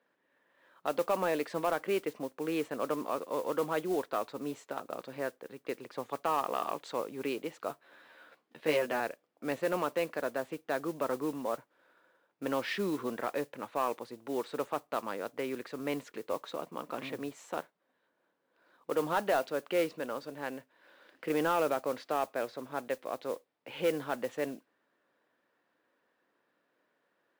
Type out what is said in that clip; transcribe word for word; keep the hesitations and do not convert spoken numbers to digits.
Att då kan man ju liksom vara kritisk mot polisen och de, och, och de har gjort alltså misstag, alltså helt riktigt liksom fatala, alltså juridiska fel där. Men sen om man tänker att där sitter gubbar och gummor med några sjuhundra öppna fall på sitt bord, så då fattar man ju att det är ju liksom mänskligt också att man kanske mm. missar. Och de hade alltså ett case med någon sån här kriminalöverkonstapel som hade, alltså hen hade sen